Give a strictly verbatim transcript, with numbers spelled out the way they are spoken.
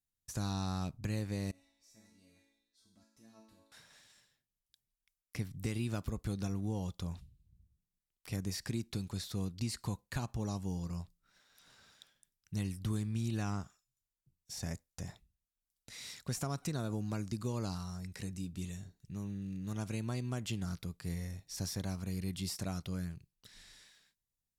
questa breve serie su Battiato che deriva proprio dal vuoto che ha descritto in questo disco capolavoro nel duemilasette. Questa mattina avevo un mal di gola incredibile, non, non avrei mai immaginato che stasera avrei registrato e